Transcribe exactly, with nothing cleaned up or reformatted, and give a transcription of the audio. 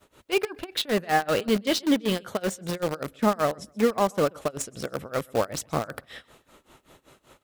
Bigger picture, though, in addition to being a close observer of Charles, you're also a close observer of Forest Park.